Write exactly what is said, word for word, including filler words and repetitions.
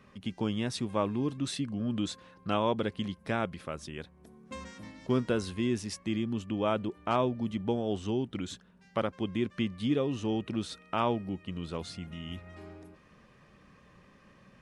e que conhece o valor dos segundos na obra que lhe cabe fazer. Quantas vezes teremos doado algo de bom aos outros para poder pedir aos outros algo que nos auxilie?